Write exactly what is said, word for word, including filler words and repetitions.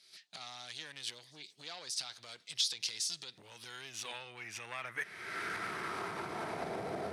Uh, here in Israel, we, we always talk about interesting cases, but... Well, there is always a lot of it.